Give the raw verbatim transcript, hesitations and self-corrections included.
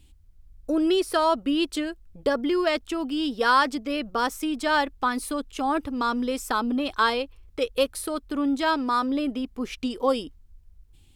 उन्नी सौ बीह् च, डब्ल्यू.एच.ओ. गी याज दे बासी ज्हार पंज सौ चौंठ मामले सामने आए ते इक सौ त्रुंजा मामलें दी पुश्टी होई।